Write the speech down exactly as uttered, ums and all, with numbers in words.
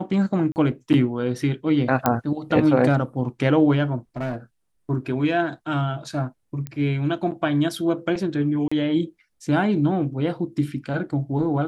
piensas como en colectivo, es decir, oye, Ajá, este gusta muy eso es. caro, ¿por qué lo voy a comprar? Porque voy a, a- o sea, porque una compañía sube precio, entonces yo voy ahí, sea, ay, no, voy a justificar que un juego